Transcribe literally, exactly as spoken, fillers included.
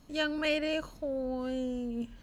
ยังไม่ได้คุย